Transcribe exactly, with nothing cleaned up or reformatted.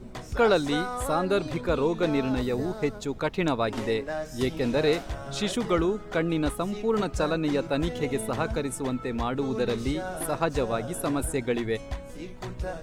ಮಕ್ಕಳಲ್ಲಿ ಸಾಂದರ್ಭಿಕ ರೋಗ ನಿರ್ಣಯವು ಹೆಚ್ಚು ಕಠಿಣವಾಗಿದೆ, ಏಕೆಂದರೆ ಶಿಶುಗಳು ಕಣ್ಣಿನ ಸಂಪೂರ್ಣ ಚಲನೆಯ ತನಿಖೆಗೆ ಸಹಕರಿಸುವಂತೆ ಮಾಡುವುದರಲ್ಲಿ ಸಹಜವಾಗಿ ಸಮಸ್ಯೆಗಳಿವೆ.